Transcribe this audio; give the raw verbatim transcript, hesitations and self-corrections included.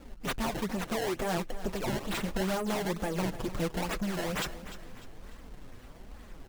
The passage is very dark, but the offices are well lighted by lefty protest windows.